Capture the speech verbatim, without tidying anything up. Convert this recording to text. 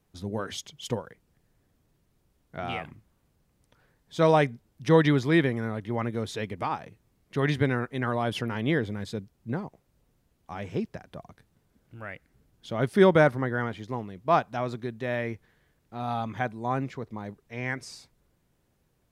was the worst story. Um, yeah. So, like, Georgie was leaving, and they're like, do you want to go say goodbye? Georgie's been in our, in our lives for nine years, and I said, no. I hate that dog. Right. So I feel bad for my grandma. She's lonely. But that was a good day. Um, had lunch with my aunts.